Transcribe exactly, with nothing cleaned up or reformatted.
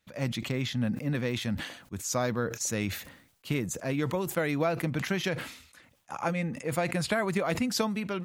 education and innovation with Cyber Safe Kids. Uh, you're both very welcome. Patricia, I mean, if I can start with you, I think some people